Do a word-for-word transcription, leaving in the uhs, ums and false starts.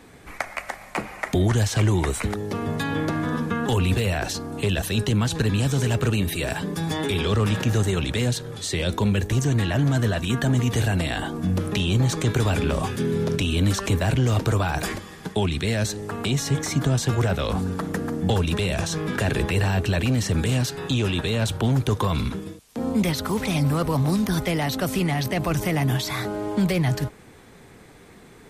Pura salud. Oliveas, el aceite más premiado de la provincia. El oro líquido de Oliveas se ha convertido en el alma de la dieta mediterránea. Tienes que probarlo. Tienes que darlo a probar. Oliveas es éxito asegurado. Oliveas, carretera a Clarines en Beas y oliveas punto com. Descubre el nuevo mundo de las cocinas de porcelanosa. De Natura.